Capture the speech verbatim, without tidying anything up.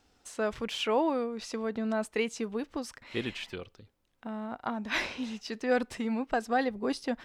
с фуд-шоу. Сегодня у нас третий выпуск. Или четвертый. А, а, да, или четвертый. И мы позвали в гости